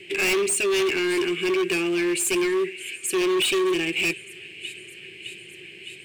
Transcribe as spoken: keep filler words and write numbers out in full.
I'm sewing on a one hundred dollar Singer sewing machine that I've had